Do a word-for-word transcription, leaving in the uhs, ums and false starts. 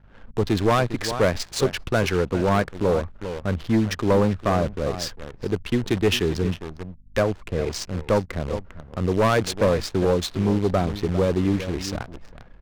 but his wife expressed such pleasure at the white floor and huge glowing fireplace, at the pewter dishes and shelf case and dog kennel, and the wide space there was to move about in where they usually sat,